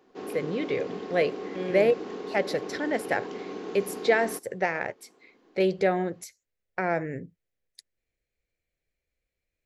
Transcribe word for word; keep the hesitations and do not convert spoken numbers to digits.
than you do. Like mm. they catch a ton of stuff. It's just that they don't, um,